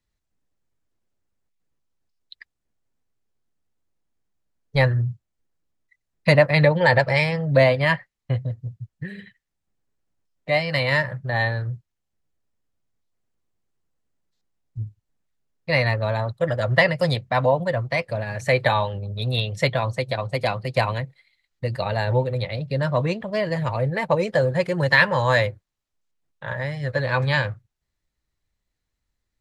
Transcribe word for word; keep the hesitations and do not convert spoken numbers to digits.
Nhanh. Hay đáp án đúng là đáp án B nhá. Cái này á là cái này là gọi là có động tác này có nhịp ba bốn với động tác gọi là xoay tròn nhẹ nhàng, xoay tròn xoay tròn xoay tròn xoay tròn ấy, được gọi là vô cái nhảy, kiểu nó phổ biến trong cái lễ hội, nó phổ biến từ thế kỷ mười tám rồi. Đấy, tới lượt ông nha.